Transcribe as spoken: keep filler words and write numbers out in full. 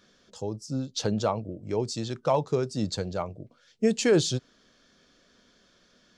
投资成长股，尤其是高科技成长股，因为确实